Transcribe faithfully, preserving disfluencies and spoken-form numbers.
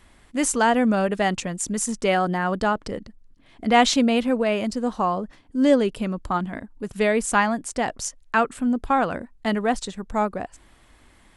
This latter mode of entrance Missus Dale now adopted, and as she made her way into the hall, Lily came upon her, with very silent steps, out from the parlour, and arrested her progress.